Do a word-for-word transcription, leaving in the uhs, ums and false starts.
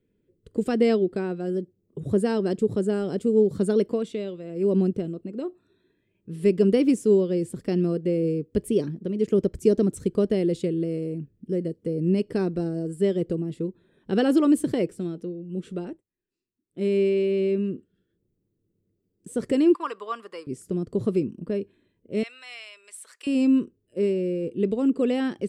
תקופה די ארוכה, ואז הוא חזר, ועד שהוא חזר, עד שהוא חזר לכושר, והיו המון טענות נגדו. וגם דייביס הוא הרי שחקן מאוד uh, פציע. תמיד יש לו את הפציעות המצחיקות האלה של, uh, לא יודעת, uh, נקע בזרת או משהו. אבל אז הוא לא משחק, זאת אומרת, הוא מושבת. Uh, שחקנים כמו לברון ודייביס, זאת אומרת, כוכבים, אוקיי? הם uh, משחקים, uh, לברון קולע